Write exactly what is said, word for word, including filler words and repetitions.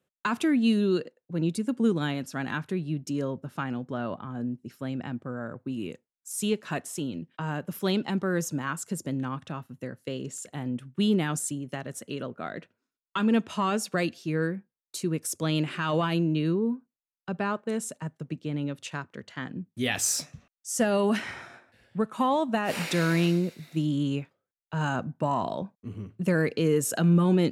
after you, when you do the Blue Lions run, after you deal the final blow on the Flame Emperor, we see a cutscene. Uh, the Flame Emperor's mask has been knocked off of their face, and we now see that it's Edelgard. I'm going to pause right here to explain how I knew about this at the beginning of chapter ten. Yes. So recall that during the uh, ball, mm-hmm. there is a moment